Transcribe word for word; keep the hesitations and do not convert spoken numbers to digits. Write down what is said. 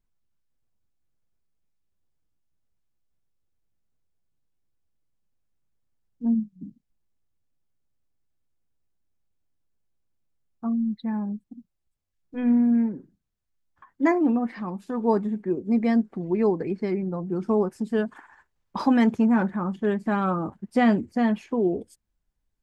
嗯，嗯，这样子。嗯，那你有没有尝试过，就是比如那边独有的一些运动？比如说，我其实后面挺想尝试像剑剑术，